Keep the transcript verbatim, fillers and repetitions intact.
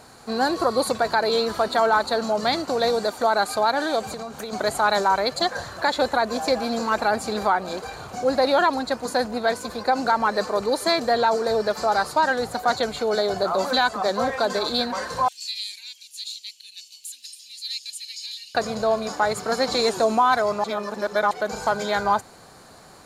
În produsul pe care ei îl făceau la acel moment, uleiul de floarea soarelui, obținut prin presare la rece, ca și o tradiție din inima Transilvaniei. Ulterior am început să diversificăm gama de produse, de la uleiul de floarea soarelui să facem și uleiul de dovleac, de nucă, de in. Din două mii paisprezece este o mare onoare pentru familia noastră.